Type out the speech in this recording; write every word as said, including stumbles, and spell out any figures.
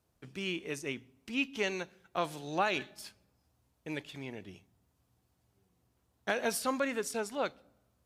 to be is a beacon of light in the community. As somebody that says, look,